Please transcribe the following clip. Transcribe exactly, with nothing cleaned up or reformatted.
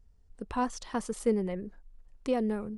The past has a synonym, the unknown.